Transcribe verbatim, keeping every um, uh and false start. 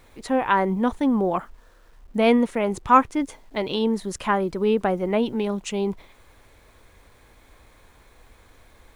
her and nothing more. Then the friends parted, and Ames was carried away by the night mail train